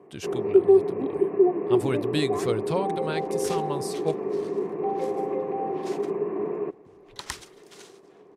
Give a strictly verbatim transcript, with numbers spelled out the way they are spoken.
skolan i Göteborg. Han får ett byggföretag, de äger tillsammans och